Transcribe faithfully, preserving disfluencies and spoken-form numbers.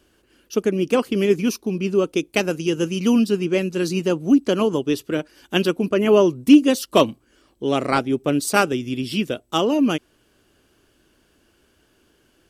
Soc en Miquel Jiménez i us convido a que cada dia de dilluns a divendres i de vuit a nou del vespre ens acompanyeu al Digues Com, la ràdio pensada i dirigida a la mà